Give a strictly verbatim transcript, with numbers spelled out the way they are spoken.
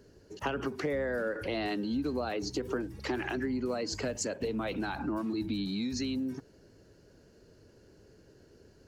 how to prepare and utilize different kind of underutilized cuts that they might not normally be using.